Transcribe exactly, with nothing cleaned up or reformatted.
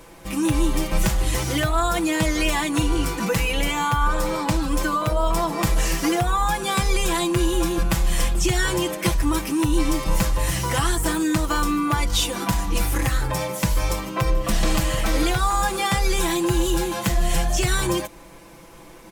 Леня Леонид бриллиантов, Леня Леонид тянет как магнит, Казанова, Мачо и Франц. Леня Леонид тянет